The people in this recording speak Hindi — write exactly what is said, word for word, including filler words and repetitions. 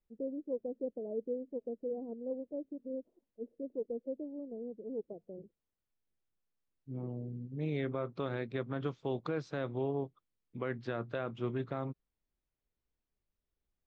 पे भी फोकस है, पढ़ाई पे भी फोकस है, या हम लोगों का सिर्फ इस पे फोकस है, तो वो नहीं हो, हो पाता है। हम्म, नहीं ये बात तो है कि अपना जो फोकस है वो बढ़ जाता है। आप जो भी काम